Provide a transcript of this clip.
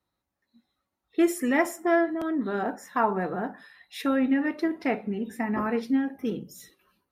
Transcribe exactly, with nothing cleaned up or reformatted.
His less well-known works, however, show innovative techniques and original themes.